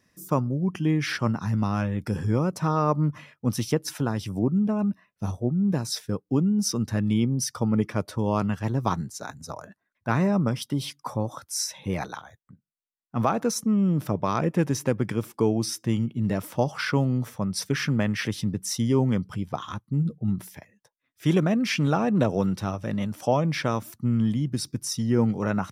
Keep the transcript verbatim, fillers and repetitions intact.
vermutlich schon einmal gehört haben und sich jetzt vielleicht wundern, warum das für uns Unternehmenskommunikatoren relevant sein soll. Daher möchte ich kurz herleiten. Am weitesten verbreitet ist der Begriff Ghosting in der Forschung von zwischenmenschlichen Beziehungen im privaten Umfeld. Viele Menschen leiden darunter, wenn in Freundschaften, Liebesbeziehungen oder nach